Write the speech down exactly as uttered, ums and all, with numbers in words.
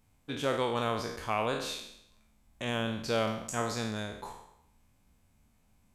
to juggle when I was at college, and um, I was in the